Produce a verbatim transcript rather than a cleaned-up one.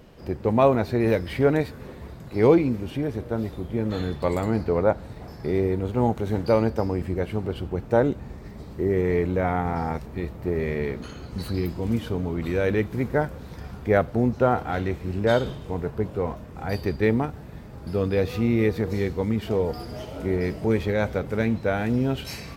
tomado una serie de acciones que hoy inclusive se están discutiendo en el Parlamento, ¿verdad? Eh, nosotros hemos presentado en esta modificación presupuestal eh, la, este, el fideicomiso de movilidad eléctrica que apunta a legislar con respecto a este tema, donde allí ese fideicomiso que puede llegar hasta treinta años